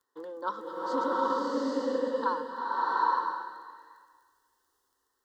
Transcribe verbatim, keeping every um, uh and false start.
หนึ่งเนาะค่ะ